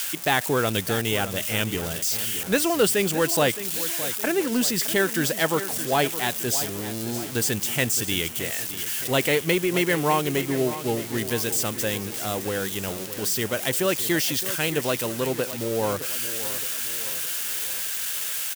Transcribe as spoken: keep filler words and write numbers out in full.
backward on the gurney out of the ambulance. And this is one of those things where it's like, I don't think Lucy's character is ever quite at this this intensity again. Like, I, maybe maybe I'm wrong, and maybe we'll, we'll revisit something uh, where, you know, we'll see her. But I feel like here she's kind of like a little bit more